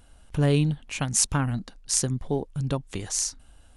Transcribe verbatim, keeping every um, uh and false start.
Plain, transparent, simple and obvious.